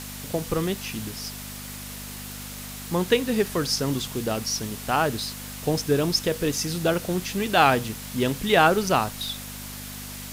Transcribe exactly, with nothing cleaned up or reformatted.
comprometidas. Mantendo e reforçando os cuidados sanitários, consideramos que é preciso dar continuidade e ampliar os atos.